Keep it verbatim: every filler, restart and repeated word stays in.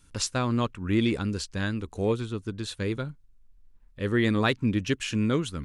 Dost thou not really understand the causes of the disfavor? Every enlightened Egyptian knows them.